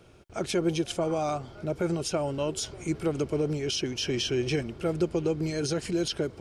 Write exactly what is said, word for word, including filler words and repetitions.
Akcja będzie trwała na pewno całą noc i prawdopodobnie jeszcze jutrzejszy dzień. Prawdopodobnie za chwileczkę